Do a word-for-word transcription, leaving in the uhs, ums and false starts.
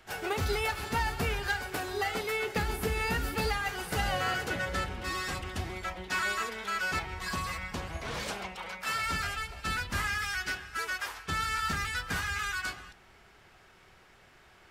مثلي يا حبابي غنوا الليلي تنزيف في العرسان.